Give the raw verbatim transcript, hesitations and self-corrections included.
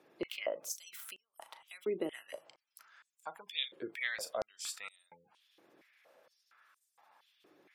the kids. They feel it, every bit of it. How can parents understand